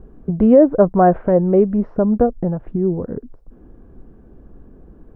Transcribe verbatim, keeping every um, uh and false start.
Ideas of my friend may be summed up in a few words.